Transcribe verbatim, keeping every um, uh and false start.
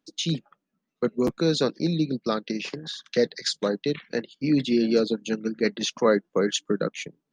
is cheap, but workers on illegal plantations get exploited and huge areas of jungle get destroyed for its production.